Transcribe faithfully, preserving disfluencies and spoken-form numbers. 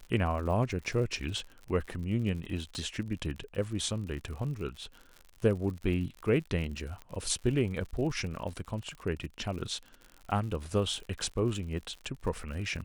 In our larger churches, where communion is distributed every Sunday to hundreds, there would be great danger of spilling a portion of the consecrated chalice, and of thus exposing it to profanation.